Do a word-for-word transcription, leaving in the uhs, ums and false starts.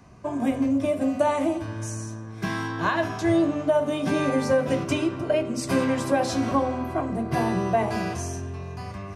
When giving thanks, I've dreamed of the years of the deep laden schooners thrashing home from the Golden Banks.